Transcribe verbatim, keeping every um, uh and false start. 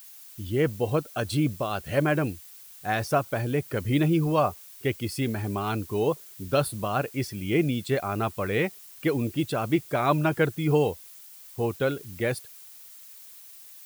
ये बहुत अजीब बात है मैडम। ऐसा पहले कभी नहीं हुआ कि किसी मेहमान को दस बार इसलिए नीचे आना पड़े कि उनकी चाबी काम न करती हो। Hotel guest